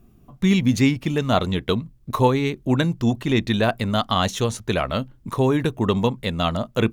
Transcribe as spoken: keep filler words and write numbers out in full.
Appeal വിജയിക്കില്ലെന്നറിഞ്ഞിട്ടും ഖോയെ ഉടൻ തൂക്കിലേറ്റില്ല എന്ന ആശ്വാസത്തിലാണ് ഖോയുടെ കുടുംബം എന്നാണ് റിപ്പോർട്ട്.